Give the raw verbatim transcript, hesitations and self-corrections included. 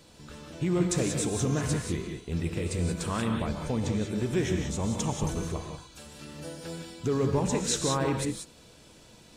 He rotates automatically, indicating the time by pointing at the divisions on top of the clock. The robotic scribes